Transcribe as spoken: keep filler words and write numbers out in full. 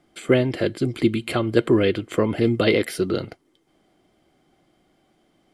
His friend had simply become separated from him by accident.